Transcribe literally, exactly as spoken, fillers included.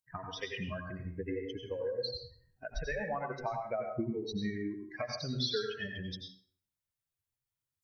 conversation marketing video tutorials. Uh, today I wanted to talk about Google's new custom search engines